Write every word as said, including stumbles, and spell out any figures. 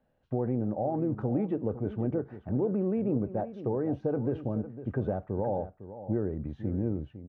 Sporting an all-new collegiate look this winter, and we'll be leading with that story instead of this one, because after all, we're A B C News.